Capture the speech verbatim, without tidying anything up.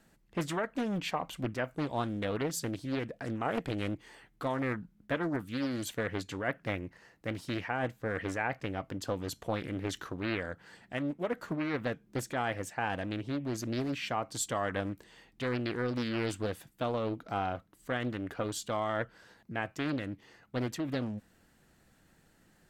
His directing chops were definitely on notice, and he had, in my opinion, garnered better reviews for his directing than he had for his acting up until this point in his career. And what a career that this guy has had. I mean, he was immediately shot to stardom during the early years with fellow uh, friend and co-star Matt Damon, when the two of them